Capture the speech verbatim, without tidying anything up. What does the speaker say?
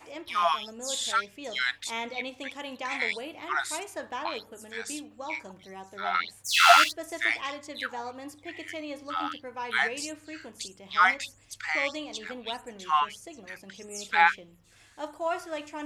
impact on the military field, and anything cutting down the weight and price of battle equipment would be welcome throughout the ranks. With specific additive developments, Picatinny is looking to provide radio frequency to helmets, clothing, and even weaponry for signals and communication. Of course, electronic